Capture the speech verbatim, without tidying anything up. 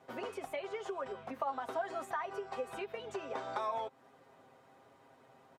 vinte e seis de julho. Informações no site Recife em Dia.